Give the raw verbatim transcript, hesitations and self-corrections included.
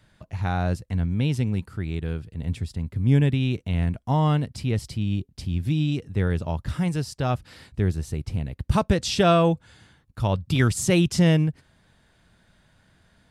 has an amazingly creative and interesting community, and on T S T T V, there is all kinds of stuff. There's a satanic puppet show called Dear Satan.